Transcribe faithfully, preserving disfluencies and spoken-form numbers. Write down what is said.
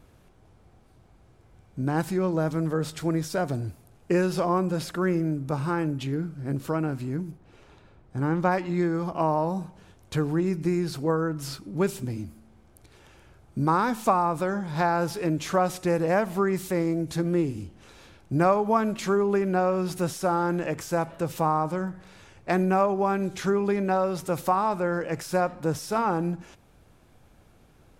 Matthew eleven, verse twenty-seven is on the screen behind you, in front of you. And I invite you all to read these words with me. My Father has entrusted everything to me. No one truly knows the Son except the Father, and no one truly knows the Father except the Son,